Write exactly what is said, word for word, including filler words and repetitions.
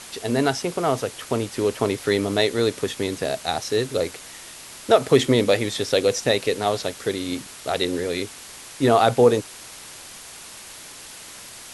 And then I think when I was like twenty-two or twenty-three, my mate really pushed me into acid. Like, not pushed me in, but he was just like, let's take it. And I was like pretty, I didn't really, you know, I bought in